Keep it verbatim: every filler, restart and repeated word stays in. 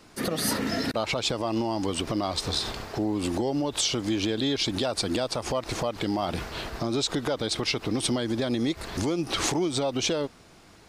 Așa ceva nu am văzut până astăzi, cu zgomot și vijelie și gheață, gheața foarte, foarte mare. Am zis că gata, e sfârșitul, nu se mai vedea nimic, vânt, frunză aducea